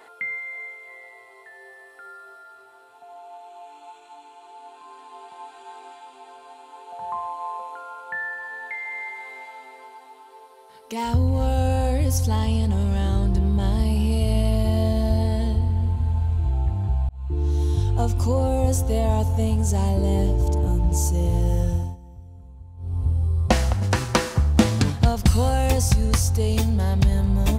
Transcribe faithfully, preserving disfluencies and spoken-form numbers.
Got words flying around in my head. Of course, there are things I left unsaid. Of course, you stay in my memory.